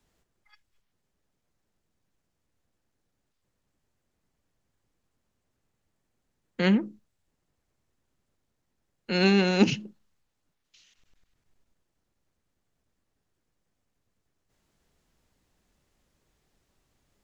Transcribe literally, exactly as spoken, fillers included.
Ujú. Mm,